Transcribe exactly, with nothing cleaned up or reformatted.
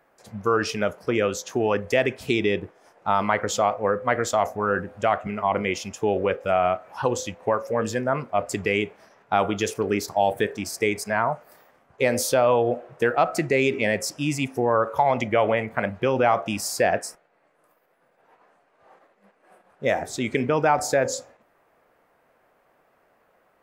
version of Clio's tool, a dedicated uh, Microsoft or Microsoft Word document automation tool with uh, hosted court forms in them, up to date. Uh, we just released all fifty states now. And so they're up to date, and it's easy for Colin to go in, kind of build out these sets. Yeah, so you can build out sets